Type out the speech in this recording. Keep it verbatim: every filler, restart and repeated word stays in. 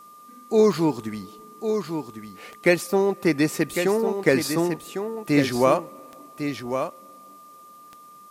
Aujourd'hui, aujourd'hui, quelles sont tes déceptions, quelles sont tes, tes joies, tes joies